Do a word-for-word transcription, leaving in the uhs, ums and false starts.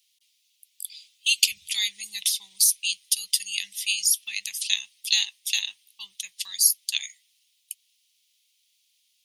He kept driving at full speed, totally unfazed by the flap, flap, flap of the first tire.